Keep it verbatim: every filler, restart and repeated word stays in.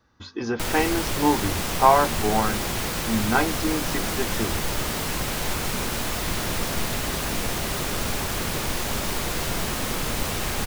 is a famous movie star born in nineteen sixty-two.